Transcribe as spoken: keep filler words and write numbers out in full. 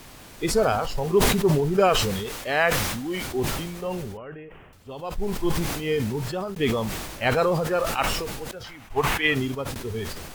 এছাড়া সংরক্ষিত মহিলা আসনে এক, দুই ও তিন নং ওয়ার্ডে জবাফুল প্রতীক নিয়ে নূরজাহান বেগম এগারো হাজার আটশো পঁচাশি ভোট পেয়ে নির্বাচিত হয়েছে।